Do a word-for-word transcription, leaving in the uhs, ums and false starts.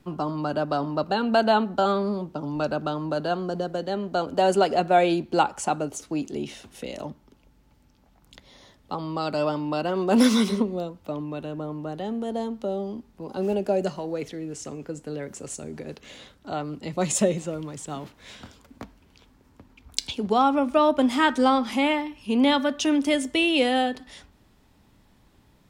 Bum ba da bum ba bum ba dum bum bum ba da bum ba dum ba da ba dum bum. There was like a very Black Sabbath Sweetleaf feel. Bum ba da bum ba dum ba dum bum ba da bum ba dum ba dum bum. I'm gonna go the whole way through the song because the lyrics are so good. Um, if I say so myself. He wore a robe and had long hair. He never trimmed his beard.